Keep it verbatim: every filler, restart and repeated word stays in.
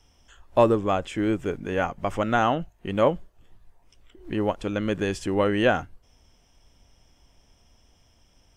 other values that they are. But for now, you know, we want to limit this to where we are.